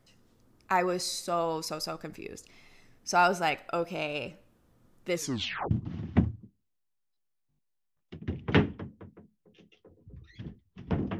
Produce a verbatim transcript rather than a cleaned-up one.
I was so, so, so confused. So I was like, okay, this is...